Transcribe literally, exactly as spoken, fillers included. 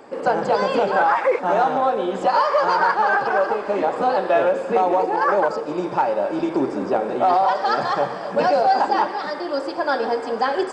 战将的阵啊！我要摸你一下，可以可以可以啊 ，so embarrassing。那我因为我是一粒派的，一粒肚子这样的。一粒我要说一下，因为安迪卢西看到你很紧张，一直。